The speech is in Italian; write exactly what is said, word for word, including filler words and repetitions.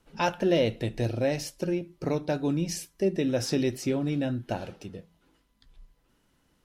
Atlete terrestri protagoniste della selezione in Antartide.